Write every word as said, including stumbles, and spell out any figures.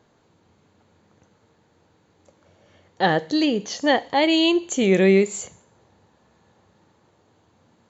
отлично ориентируюсь